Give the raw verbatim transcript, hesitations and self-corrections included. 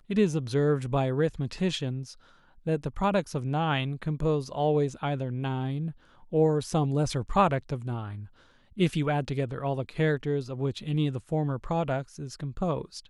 It is observed by arithmeticians that the products of nine compose always either nine or some lesser product of nine, if you add together all the characters of which any of the former products is composed.